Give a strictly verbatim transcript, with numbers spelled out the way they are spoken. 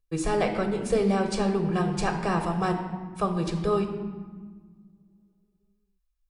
Người ra lại có những dây leo treo lủng lẳng chạm cả vào mặt, vào người chúng tôi.